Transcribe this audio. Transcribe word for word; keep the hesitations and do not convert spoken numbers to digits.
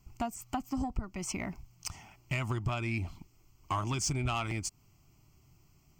That's that's the whole purpose here. Everybody, our listening audience,